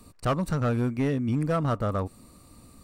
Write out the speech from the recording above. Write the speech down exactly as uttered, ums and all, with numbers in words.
자동차 가격에 민감하다라고